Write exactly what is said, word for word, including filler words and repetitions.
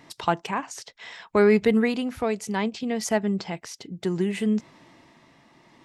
podcast, where we've been reading Freud's nineteen oh seven text, Delusions.